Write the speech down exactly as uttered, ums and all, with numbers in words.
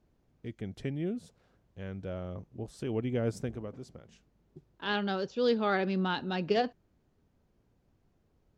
it continues, and uh, we'll see. What do you guys think about this match? I don't know. It's really hard. I mean, my, my gut